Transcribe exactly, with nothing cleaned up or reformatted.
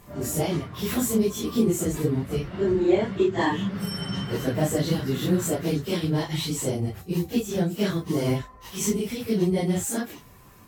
Ou celles qui font ces métiers qui ne cessent de monter. Premier étage. Notre passagère du jour s'appelle Karima Hachisen, une pétillante quarantenaire qui se décrit comme une nana simple